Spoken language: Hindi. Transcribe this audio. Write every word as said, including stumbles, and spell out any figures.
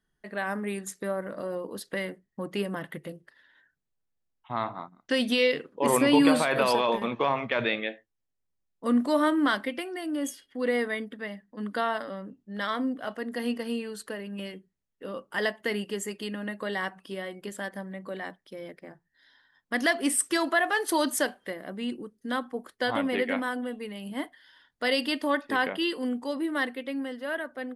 इंस्टाग्राम रील्स पे और अ, उस पे होती है मार्केटिंग। हाँ हाँ हाँ। तो ये और इसमें उनको क्या यूज फायदा हो होगा, सकता है। उनको हम क्या देंगे? उनको हम मार्केटिंग देंगे इस पूरे इवेंट में, उनका अ, नाम अपन कहीं कहीं यूज करेंगे अ, अलग तरीके से कि इन्होंने कोलैब किया, इनके साथ हमने कोलैब किया या क्या। मतलब इसके ऊपर अपन सोच सकते हैं, अभी उतना पुख्ता तो हाँ मेरे ठीक है। दिमाग में भी नहीं है। पर एक ये थॉट था ठीक है। कि उनको भी मार्केटिंग मिल जाए और अपन